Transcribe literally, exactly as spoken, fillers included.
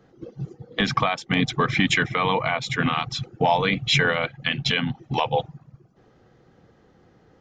His classmates were future fellow astronauts Wally Schirra and Jim Lovell.